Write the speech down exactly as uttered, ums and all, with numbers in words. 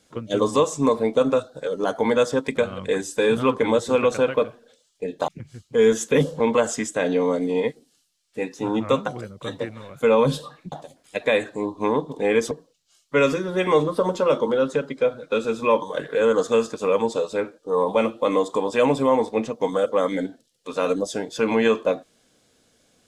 A los Continúa. dos nos encanta eh, la comida asiática. Ah, ok. Este es lo No, que ¿te más gusta el suelo hacer cuando... taca-taca? El ta- Este, un racista yo, maní, ¿eh? El chinito Ajá, ta- bueno, continúa. Pero bueno, acá es, ujú, eres un- Pero sí, sí, sí, nos gusta mucho la comida asiática. Entonces es la mayoría de las cosas que solemos hacer. Pero bueno, cuando nos conocíamos íbamos mucho a comer ramen. Pues además soy, soy muy otaku.